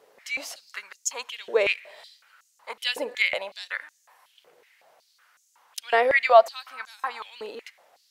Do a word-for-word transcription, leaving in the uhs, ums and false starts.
do something to take it away. It doesn't get any better. When I heard you all talking about how you only eat